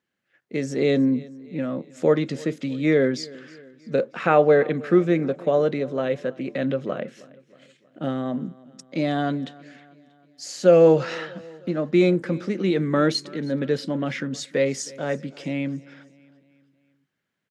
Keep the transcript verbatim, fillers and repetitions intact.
is in, you know, forty to fifty years, the how we're improving the quality of life at the end of life. Um, and so, you know, being completely immersed in the medicinal mushroom space, I became